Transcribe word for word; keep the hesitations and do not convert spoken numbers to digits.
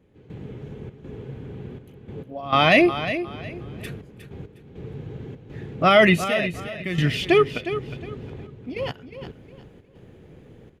Why? Why? I already said it, because you're stupid. Yeah.